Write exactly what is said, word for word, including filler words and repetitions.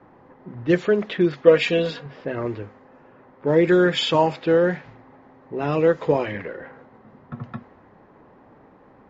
Different toothbrushes sound brighter, softer, louder, quieter.